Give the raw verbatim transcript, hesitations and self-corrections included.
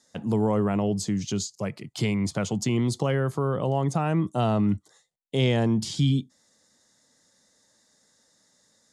Leroy Reynolds, who's just like a king special teams player for a long time. Um, and he